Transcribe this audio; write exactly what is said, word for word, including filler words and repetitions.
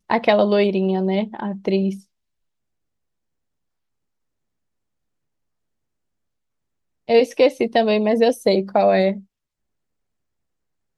Aquela loirinha, né? A atriz. Eu esqueci também, mas eu sei qual é.